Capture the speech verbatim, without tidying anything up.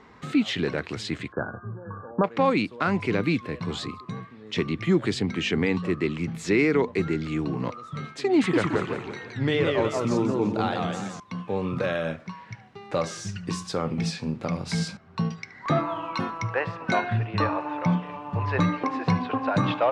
difficile da classificare. Ma poi anche la vita è così. C'è di più che semplicemente degli zero e degli uno. Significa quello. Mehr als null und eins. Und äh, das ist so ein bisschen das. Besten Dank für Ihre Anfrage. Unsere Dienste sind zurzeit stark.